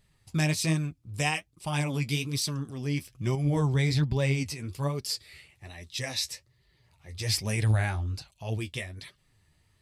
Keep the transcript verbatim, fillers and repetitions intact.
medicine. That finally gave me some relief. No more razor blades in throats. And I just, I just laid around all weekend.